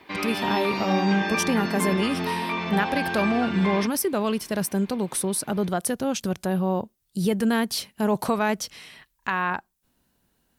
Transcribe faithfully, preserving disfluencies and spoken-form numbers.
aj um, počty nakazených. Napriek tomu môžeme si dovoliť teraz tento luxus a do dvadsiateho štvrtého jednať, rokovať a